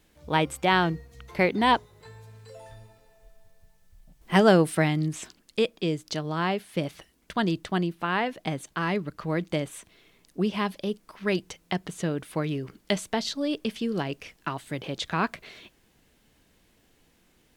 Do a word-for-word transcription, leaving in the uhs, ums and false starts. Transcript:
Lights down, curtain up. Hello, friends. It is July fifth, twenty twenty-five as I record this. We have a great episode for you, especially if you like Alfred Hitchcock.